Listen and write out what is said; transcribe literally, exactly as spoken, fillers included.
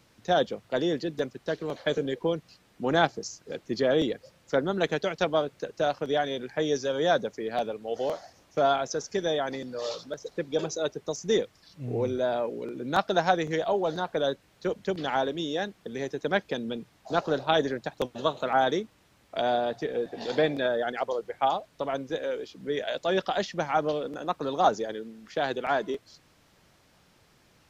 انتاجه قليل جدا في التكلفه بحيث انه يكون منافس تجاريا، فالمملكه تعتبر تاخذ يعني الحيز الرياده في هذا الموضوع، فاساس كذا يعني انه تبقى مساله التصدير، والناقله هذه هي اول ناقله تبنى عالميا اللي هي تتمكن من نقل الهيدروجين تحت الضغط العالي بين يعني عبر البحار، طبعا بطريقه اشبه عبر نقل الغاز يعني المشاهد العادي